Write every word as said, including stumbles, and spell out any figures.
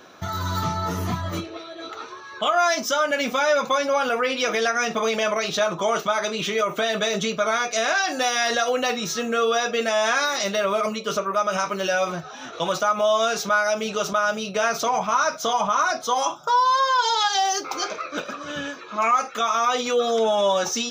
Alright, so ninety-five point one La Radio. Kailangan pa mga memorization. Of course, mga kabisyo, your friend Benji Parak. And uh, launa nineteen na. And then, welcome dito sa programang Hapon na Love. Kumusta mo, mga amigos, mga amiga? So hot, so hot, so hot! Hot kaayo. See